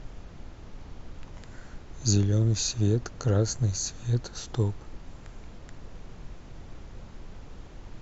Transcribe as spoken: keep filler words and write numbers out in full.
зеленый свет красный свет стоп